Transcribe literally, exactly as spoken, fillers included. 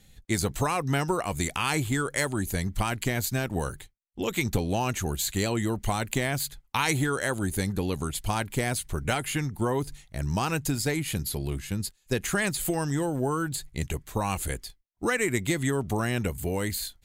is a proud member of the I Hear Everything Podcast Network. Looking to launch or scale your podcast? I Hear Everything delivers podcast production, growth, and monetization solutions that transform your words into profit. Ready to give your brand a voice?